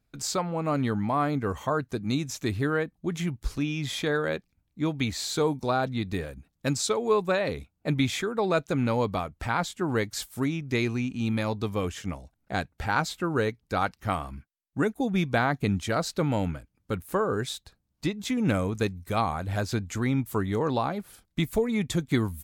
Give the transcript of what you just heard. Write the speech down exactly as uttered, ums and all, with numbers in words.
someone on your mind or heart that needs to hear it, would you please share it? You'll be so glad you did, and so will they. And be sure to let them know about Pastor Rick's free daily email devotional at pastor rick dot com. Rick will be back in just a moment, but first, did you know that God has a dream for your life? Before you took your